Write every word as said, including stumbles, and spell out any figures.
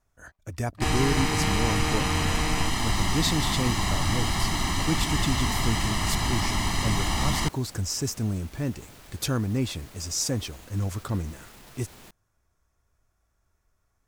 Adaptability is more important. When conditions change without notice, quick strategic thinking is crucial. And with obstacles consistently impending, determination is essential in overcoming them.